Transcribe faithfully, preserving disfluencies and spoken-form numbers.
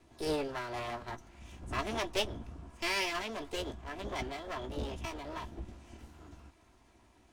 กินมาแล้วครับเอาให้มันปิ้งใช่เอาให้มันปิ้งเอาให้เหมือนนั้นหวังดีแค่นั้นแหละ